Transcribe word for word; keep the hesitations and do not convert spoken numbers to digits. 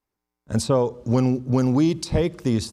And so when, when we take these